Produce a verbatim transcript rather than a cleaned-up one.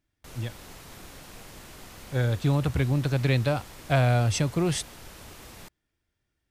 Ya. Uh, tinha outra pergunta, Cadrenta. Uh, senhor Cruz,